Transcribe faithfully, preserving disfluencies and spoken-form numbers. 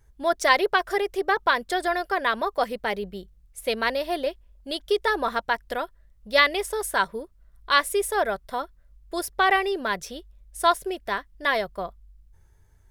ମୋ ଚାରିପାଖରେ ଥିବା ପାଞ୍ଚ ଜଣଙ୍କ ନାମ କହିପାରିବି, ସେମାନେ ହେଲେ ନିକିତା ମହାପାତ୍ର, ଜ୍ଞାନେଶ ସାହୁ, ଆଶିଷ ରଥ, ପୁଷ୍ପାରାଣୀ ମାଝୀ, ସସ୍ମିତା ନାୟକ ।